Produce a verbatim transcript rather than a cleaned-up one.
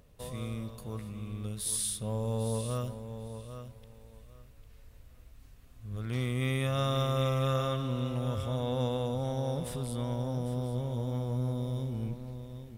في كل الساعة وليا وحافظا